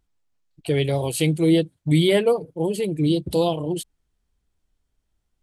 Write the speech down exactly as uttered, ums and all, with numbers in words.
Que Bielorrusia incluye, Bielorrusia incluye toda Rusia.